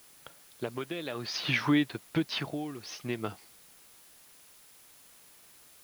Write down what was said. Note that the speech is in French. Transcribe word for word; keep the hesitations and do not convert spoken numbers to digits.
La modèle a aussi joué de petits rôles au cinéma.